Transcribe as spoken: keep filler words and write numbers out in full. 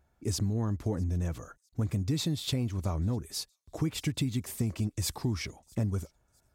is more important than ever. When conditions change without notice, quick strategic thinking is crucial. And with